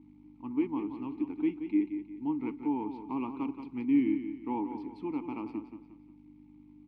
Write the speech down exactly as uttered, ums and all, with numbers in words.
On võimalus nautida kõiki Mon Repos à la carte menüü roogasid suurepärasid